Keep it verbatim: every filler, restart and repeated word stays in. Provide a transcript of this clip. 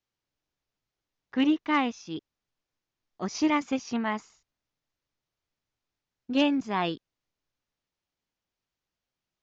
繰り返し、お知らせします。現在、